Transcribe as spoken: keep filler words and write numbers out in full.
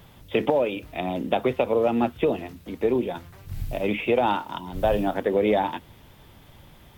Se poi eh, da questa programmazione il Perugia eh, riuscirà ad andare in una categoria